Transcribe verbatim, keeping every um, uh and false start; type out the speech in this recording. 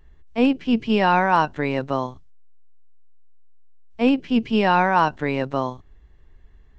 Appr operable. Appr operable.